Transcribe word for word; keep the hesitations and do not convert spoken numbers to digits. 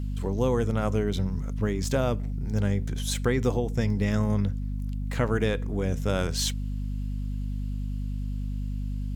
were lower than others and raised up. And then I sprayed the whole thing down, covered it with a